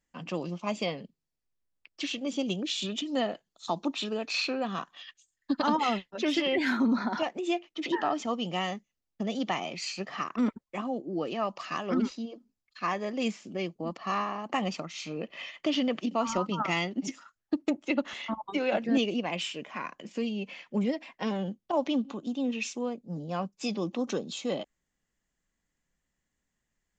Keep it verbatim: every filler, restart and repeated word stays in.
然后之后我就发现，就是那些零食真的好不值得吃啊。哦，就是这是样吗？对那些就是一包小饼干，可能一百十卡，嗯然后我要爬楼嗯，梯，爬的累死累活，爬半个小时，但是那一包小饼干就就就要我真的那个一百十卡，所以我觉得，嗯，倒并不一定是说你要记录多准确，